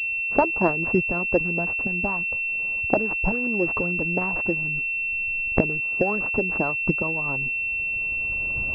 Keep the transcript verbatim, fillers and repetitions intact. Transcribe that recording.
Sometimes he felt that he must turn back, that his pain was going to master him. Then he forced himself to go on.